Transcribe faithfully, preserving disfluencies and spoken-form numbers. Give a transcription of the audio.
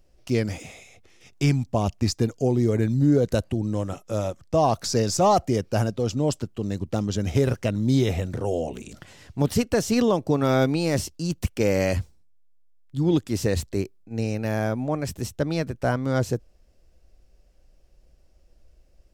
kaikkien empaattisten olioiden myötätunnon ö, taakseen. Saatiin, että hänet olisi nostettu niin kuin tämmöisen herkän miehen rooliin. Mutta sitten silloin, kun ö, mies itkee julkisesti, niin ö, monesti sitä mietitään myös, että